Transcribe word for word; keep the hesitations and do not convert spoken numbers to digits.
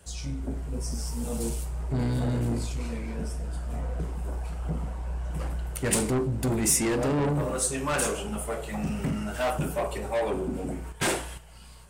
Street places another mm. street, I guess. Yeah, but do, do we see it though? Мы снимали уже на fucking half the fucking Hollywood movie.